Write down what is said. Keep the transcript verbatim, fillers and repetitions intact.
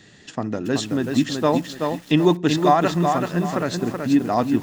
vandalisme, diefstal en ook beskadiging van infrastruktuur daartoe